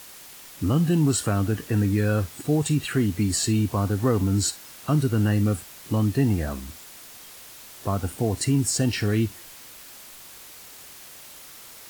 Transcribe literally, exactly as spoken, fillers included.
London was founded in the year forty-three B C by the Romans under the name of Londinium. By the fourteenth century,